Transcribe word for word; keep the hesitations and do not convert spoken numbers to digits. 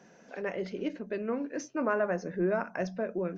einer L T E-Verbindung ist normalerweise höher als bei O M